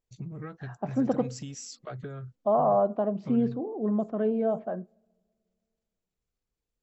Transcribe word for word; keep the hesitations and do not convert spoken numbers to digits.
في مرة كانت اصل انت نزلت كنت رمسيس وبعد كده. اه اه انت قول رمسيس لي. والمطريه، فانت